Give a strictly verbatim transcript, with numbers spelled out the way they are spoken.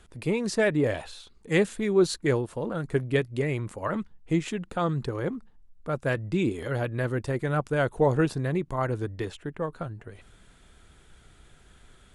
The king said yes, if he was skilful and could get game for him, he should come to him, but that deer had never taken up their quarters in any part of the district or country.